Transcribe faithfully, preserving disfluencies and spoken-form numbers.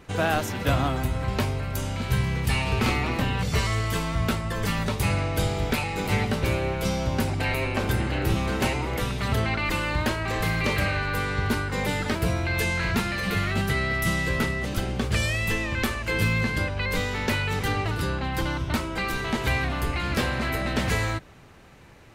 pass it on.